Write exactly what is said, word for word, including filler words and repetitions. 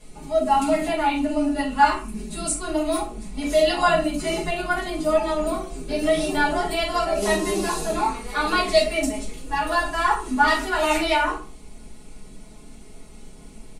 దమ్ముంటే నా ఇంటి ముందు రా చూసుకున్నాము. నీ పెళ్లి కూడా నీ చెల్లి పెళ్లి కూడా నేను చూడన్నాము. నిన్ను ఈ నెల రోజు ఏదో ఒక కంపెనీ వస్తాను అమ్మాయి చెప్పింది. తర్వాత బాధ్యత వాళ్ళ అన్నయ్య